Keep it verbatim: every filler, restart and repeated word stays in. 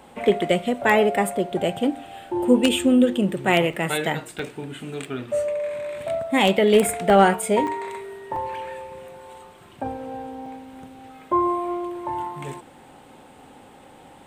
একটু দেখেন পায়ের কাজটা একটু দেখেন, খুবই সুন্দর কিন্তু পায়ের কাজটা, কাজটা খুবই সুন্দর করে দিয়েছে। হ্যাঁ, এটা লেস দেওয়া আছে,